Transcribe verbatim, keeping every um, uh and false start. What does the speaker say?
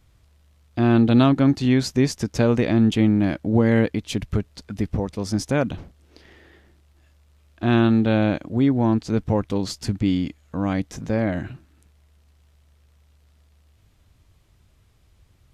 And I'm now going to use this to tell the engine uh, where it should put the portals instead. And uh, we want the portals to be right there.